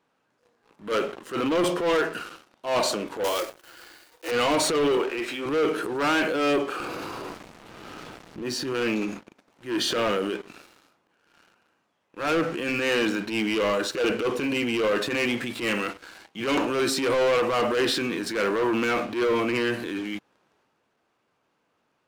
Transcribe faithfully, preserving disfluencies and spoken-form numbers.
But for the most part, awesome quad. And also, if you look right up, let me see if I can get a shot of it. Right up in there is the D V R. It's got a built-in D V R, ten eighty p camera. You don't really see a whole lot of vibration. It's got a rubber mount deal on here.